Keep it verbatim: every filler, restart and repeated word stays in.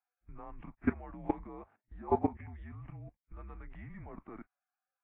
ನಾನ್ ನೃತ್ಯ ಮಾಡುವಾಗ ಯಾವಾಗ್ಲೂ ಎಲ್ರೂ ನನ್ನನ್ನ ಗೇಲಿ ಮಾಡ್ತಾರೆ.